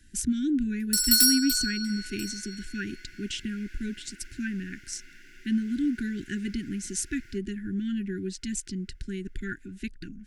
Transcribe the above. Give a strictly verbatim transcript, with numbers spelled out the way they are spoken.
A small boy was busily reciting the phases of the fight, which now approached its climax, and the little girl evidently suspected that her monitor was destined to play the part of victim.